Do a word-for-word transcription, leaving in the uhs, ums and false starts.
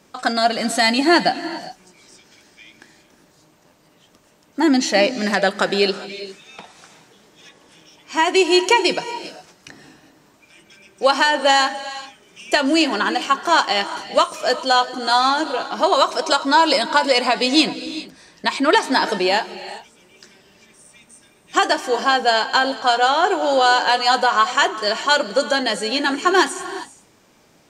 النار الإنساني هذا ما من شيء من هذا القبيل. هذه كذبة، وهذا تمويه عن الحقائق. وقف إطلاق نار هو وقف إطلاق نار لإنقاذ الإرهابيين. نحن لسنا أغبياء. هدف هذا القرار هو أن يضع حد للحرب ضد النازيين من حماس.